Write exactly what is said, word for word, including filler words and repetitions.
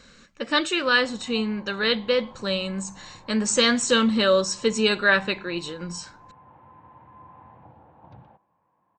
The country lies between the Red Bed Plains and the Sandstone Hills physiographic regions.